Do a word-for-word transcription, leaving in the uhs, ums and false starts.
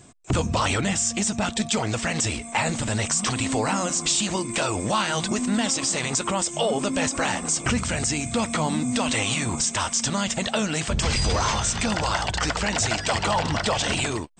The Bioness is about to join the frenzy, and for the next twenty-four hours, she will go wild with massive savings across all the best brands. click frenzy dot com dot a u starts tonight and only for twenty-four hours. Go wild. click frenzy dot com dot a u